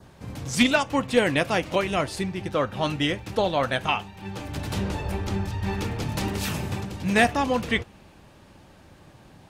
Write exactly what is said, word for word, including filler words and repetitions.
জিলা পৰ্যায়ৰ নেতাই কয়লাৰ সিন্ডিকেটৰ ধন দিয়ে তলৰ নেতা নেতা মন্ত্ৰী